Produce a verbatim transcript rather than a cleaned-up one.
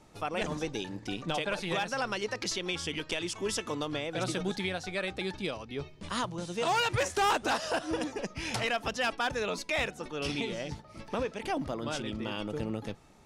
farla ai non vedenti. No, cioè, però guarda si... la maglietta che si è messo e gli occhiali scuri, secondo me. Però se butti via la sigaretta io ti odio. Ah, buttato via. Oh, la pestata! Era, faceva parte dello scherzo quello lì, eh. Ma poi perché ha un palloncino Maledetto. in mano che non ho capito?